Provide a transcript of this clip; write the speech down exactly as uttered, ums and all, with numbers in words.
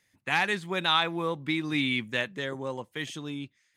That is when I will believe that there will officially